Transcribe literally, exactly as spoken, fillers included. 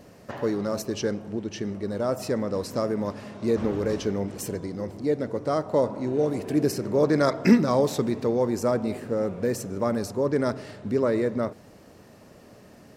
koji nasljeđe budućim generacijama da ostavimo jednu uređenu sredinu. Jednako tako i u ovih trideset godina, a osobito u ovih zadnjih deset do dvanaest godina, bila je jedna